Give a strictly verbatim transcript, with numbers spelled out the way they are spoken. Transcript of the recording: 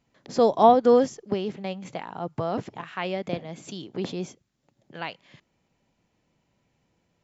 So all those wavelengths that are above are higher than a C, which is like